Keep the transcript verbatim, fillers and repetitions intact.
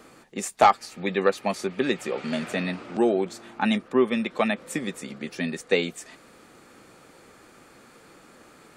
It's tasked with the responsibility of maintaining roads and improving the connectivity between the states.